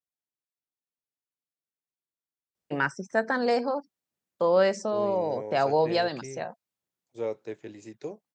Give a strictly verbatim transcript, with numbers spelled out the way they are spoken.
Y más si está tan lejos, todo Uy, eso no, te o sea, agobia créeme que, demasiado. o sea, te felicito